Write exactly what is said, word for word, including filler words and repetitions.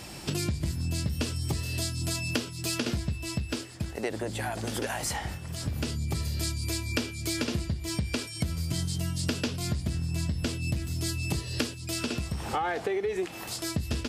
They did a good job, those guys. All right, take it easy.